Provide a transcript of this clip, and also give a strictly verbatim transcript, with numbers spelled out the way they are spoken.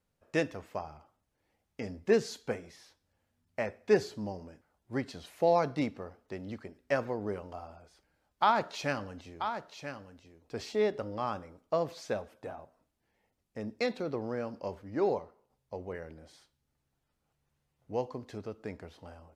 identify in this space at this moment reaches far deeper than you can ever realize. I challenge you, I challenge you to shed the lining of self-doubt and enter the realm of your awareness. Welcome to the Thinker's Lounge.